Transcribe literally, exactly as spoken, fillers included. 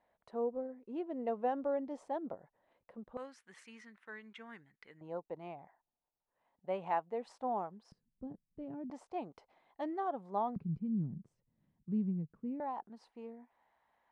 October, even November and December compose the season for enjoyment in the open air. They have their storms, but they are distinct and not of long continuance, leaving a clear atmosphere